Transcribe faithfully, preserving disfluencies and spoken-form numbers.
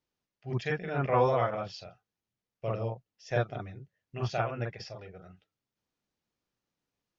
Potser tenen raó d'alegrar-se, però, certament, no saben de què s'alegren.